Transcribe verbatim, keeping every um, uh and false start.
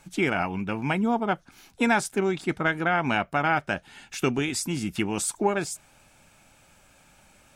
пяти раундов маневров и настройки программы аппарата, чтобы снизить его скорость